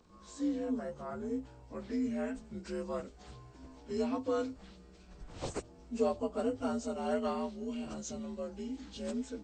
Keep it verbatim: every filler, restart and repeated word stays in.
सी है मैकाले और डी है ड्रेवर। यहाँ पर जो आपका करेक्ट आंसर आएगा वो है आंसर नंबर डी, जेम्स